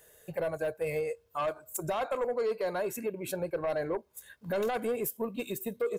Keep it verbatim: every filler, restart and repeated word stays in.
कराना चाहते हैं और ज्यादातर लोगों को ये कहना है, इसीलिए एडमिशन नहीं करवा रहे हैं लोग। गंगाधीन स्कूल की स्थिति तो